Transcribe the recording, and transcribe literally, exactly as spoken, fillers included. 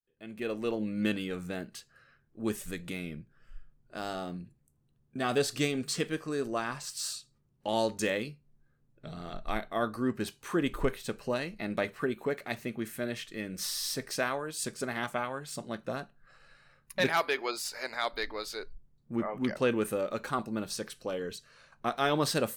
and get a little mini event with the game. Um, now, this game typically lasts all day. Uh, our, our group is pretty quick to play, and by pretty quick, I think we finished in six hours, six and a half hours, something like that. And the, how big was and how big was it? We okay. we played with a, a complement of six players. I, I almost hit a